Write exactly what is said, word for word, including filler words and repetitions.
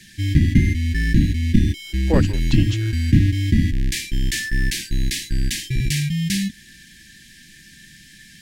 Fortunate teacher.